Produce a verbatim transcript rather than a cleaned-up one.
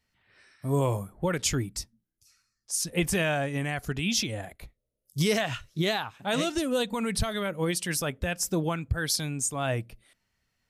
Oh, what a treat. It's, it's a, an aphrodisiac. Yeah, yeah. I it, love that, like, when we talk about oysters, like, that's the one person's, like,